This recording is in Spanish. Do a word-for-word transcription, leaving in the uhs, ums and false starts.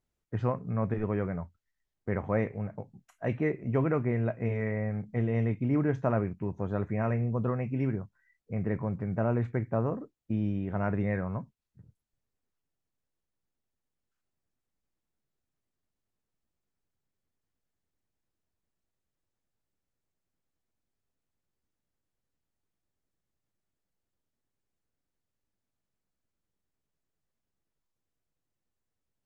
Eso no te digo yo que no. Pero, joder, una- hay que, yo creo que en, la- en- en el equilibrio está la virtud. O sea, al final hay que encontrar un equilibrio entre contentar al espectador y ganar dinero, ¿no?